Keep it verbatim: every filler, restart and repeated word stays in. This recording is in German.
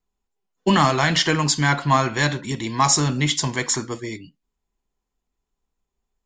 Ohne Alleinstellungsmerkmal werdet ihr die Masse nicht zum Wechsel bewegen.